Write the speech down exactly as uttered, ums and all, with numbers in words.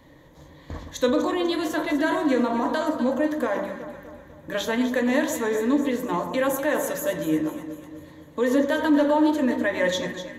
Чтобы корни не высохли в дороге, он обмотал их мокрой тканью. Гражданин КНР свою вину признал и раскаялся в содеянном. По результатам дополнительных проверочных